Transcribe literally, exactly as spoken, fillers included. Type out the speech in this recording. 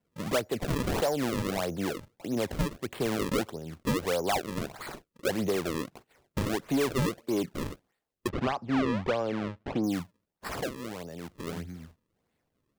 like they couldn't sell me an idea. You know, Chris the King of Brooklyn is a lightning every day of the week. It feels like it, it, it's not being done to hit me on anything.